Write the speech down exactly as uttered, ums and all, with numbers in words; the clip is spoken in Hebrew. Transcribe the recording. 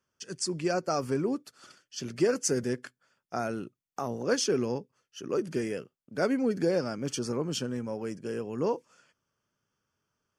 את סוגיית האבלות של גר צדק על ההורה שלו שלא יתגייר. גם אם הוא יתגייר, האמת שזה לא משנה אם ההורה יתגייר או לא,